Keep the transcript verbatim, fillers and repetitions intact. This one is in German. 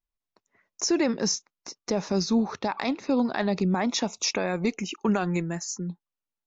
Zudem ist der Versuch der Einführung einer Gemeinschaftssteuer wirklich unangemessen.